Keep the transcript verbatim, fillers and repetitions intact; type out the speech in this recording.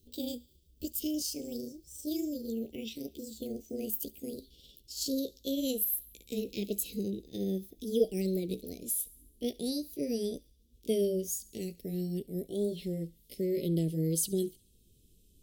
can potentially heal you or help you heal holistically. She is an epitome of you are limitless. But all throughout those background or all her career endeavors, one